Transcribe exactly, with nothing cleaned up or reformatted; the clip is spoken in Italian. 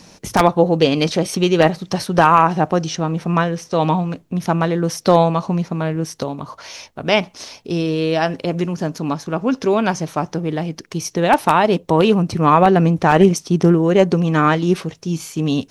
stava poco bene, cioè si vedeva era tutta sudata, poi diceva mi fa male lo stomaco, mi mi fa male lo stomaco, mi fa male lo stomaco. Va bene, e a- è venuta insomma sulla poltrona, si è fatto quella che, che si doveva fare e poi continuava a lamentare questi dolori addominali fortissimi.